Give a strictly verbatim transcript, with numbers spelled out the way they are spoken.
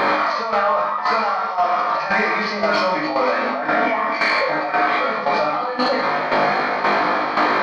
So now, so now, uh, have you, you've seen our show before then, right? Yeah.